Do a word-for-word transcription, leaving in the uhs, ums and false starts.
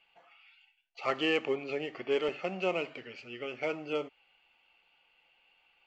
자기의 본성이 그대로 현존할 때, 그래서 이걸 현존